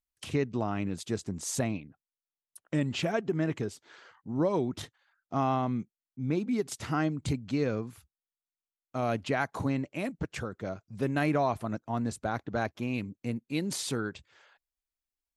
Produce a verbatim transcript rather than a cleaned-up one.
kid line is just insane. And Chad Dominicus wrote, um, maybe it's time to give uh, Jack Quinn and Peterka the night off on, on this back-to-back game and insert